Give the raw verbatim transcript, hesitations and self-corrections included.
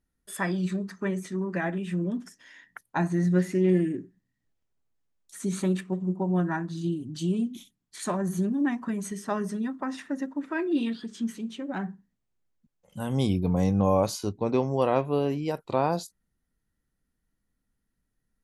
sair junto, conhecer lugares juntos. Às vezes você se sente um pouco incomodado de, de ir sozinho, né? Conhecer sozinho, eu posso te fazer companhia para te incentivar. Amiga, mas nossa, quando eu morava aí atrás,